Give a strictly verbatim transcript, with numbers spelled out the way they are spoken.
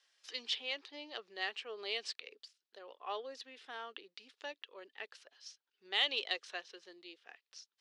enchanting of natural landscapes, there will always be found a defect or an excess. Many excesses and defects.